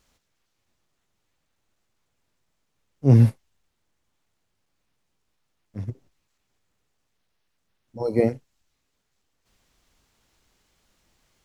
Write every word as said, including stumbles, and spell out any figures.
Ujú, ujú. Muy bien.